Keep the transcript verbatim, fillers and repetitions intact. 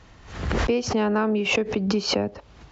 песня а нам еще пятьдесят